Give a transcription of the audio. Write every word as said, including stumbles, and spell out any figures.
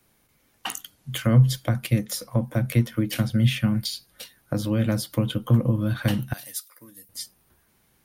Dropped packets or packet retransmissions, as well as protocol overhead, are excluded.